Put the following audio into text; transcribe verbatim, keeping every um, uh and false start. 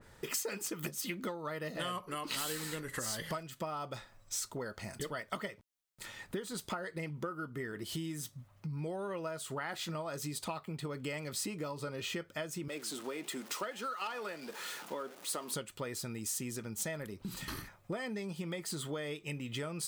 make sense of this, you go right ahead. No, no, not even going to try. SpongeBob SquarePants. Yep. Right. Okay. There's this pirate named Burger Beard. He's more or less rational as he's talking to a gang of seagulls on his ship as he makes his way to Treasure Island, or some such place in the seas of insanity. Landing, he makes his way Indy Jones